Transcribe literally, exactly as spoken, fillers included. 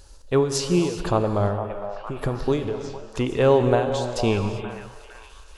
It was he of Connemara who completed the ill-matched team.